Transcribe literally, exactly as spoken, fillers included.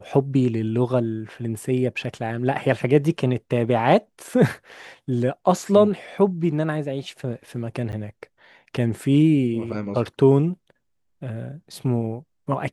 حبي للغة الفرنسية بشكل عام، لا هي الحاجات دي كانت تابعات مم. لأصلا حبي إن أنا عايز أعيش في في مكان هناك. كان انا في فاهم قصدك. كرتون آه، اسمه